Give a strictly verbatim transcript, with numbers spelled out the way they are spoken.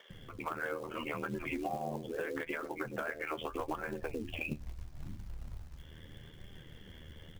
Manuel, la reunión que tuvimos, eh, quería comentar que nosotros con el